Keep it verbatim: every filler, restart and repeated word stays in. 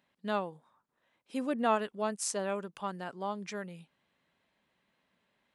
No, he would not at once set out upon that long journey.